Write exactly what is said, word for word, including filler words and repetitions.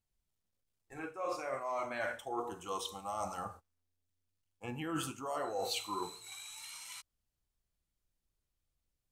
And it does have an automatic torque adjustment on there. And here's the drywall screw.